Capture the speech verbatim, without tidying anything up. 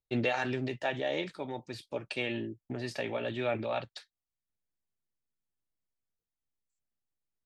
en dejarle un detalle a él, como pues porque él nos está igual ayudando harto.